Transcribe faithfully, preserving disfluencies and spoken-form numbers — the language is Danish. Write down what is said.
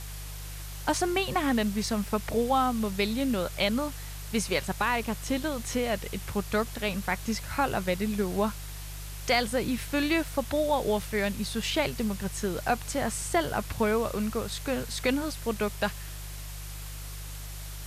Og så mener han, at vi som forbrugere må vælge noget andet, hvis vi altså bare ikke har tillid til, at et produkt rent faktisk holder, hvad det lover. Det er altså ifølge forbrugerordføreren i Socialdemokratiet op til os selv at prøve at undgå skøn- skønhedsprodukter,